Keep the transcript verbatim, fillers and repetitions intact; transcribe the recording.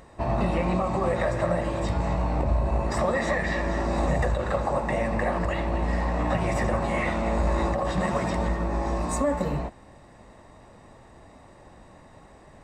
Я не могу это остановить. Слышишь? Это только копия Грамбль. А есть и другие. Должны быть. Смотри.